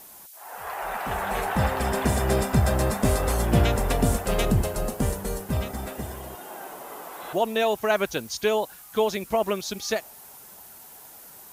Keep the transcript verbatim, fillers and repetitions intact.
one nil for Everton, still causing problems some set